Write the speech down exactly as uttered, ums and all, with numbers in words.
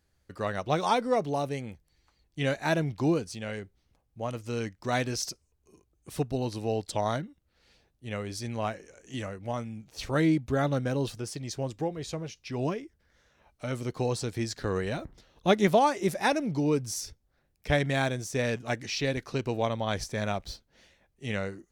growing up. Like, I grew up loving, you know, Adam Goodes, you know, one of the greatest footballers of all time. You know, is in like, you know, won three Brownlow medals for the Sydney Swans, brought me so much joy over the course of his career. Like, if I, if Adam Goodes came out and said, like, shared a clip of one of my stand-ups, you know,